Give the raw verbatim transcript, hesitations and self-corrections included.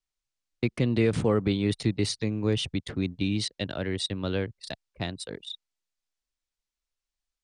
It can therefore be used to distinguish between these and other similar ca- cancers.